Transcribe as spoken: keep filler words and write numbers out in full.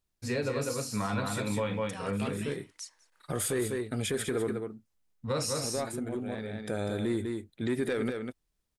زياده بس بس مع نفس البوينت، فاهمني؟ حرفيا حرفيا انا شايف كده برضه. بس الموضوع بس احسن مليون مره يعني. انت ليه ليه تتعب نفسك؟